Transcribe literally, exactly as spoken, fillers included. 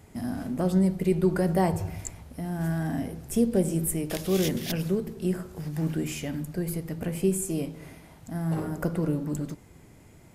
должны предугадать те позиции, которые ждут их в будущем. То есть это профессии, которые будут